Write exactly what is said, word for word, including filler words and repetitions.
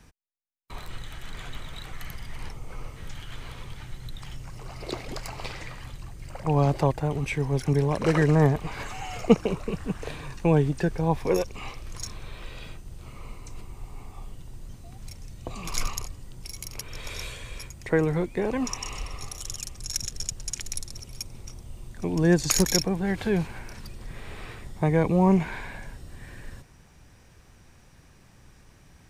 Boy, I thought that one sure was going to be a lot bigger than that. The way he took off with it. Trailer hook got him. Oh, Liz is hooked up over there too. I got one.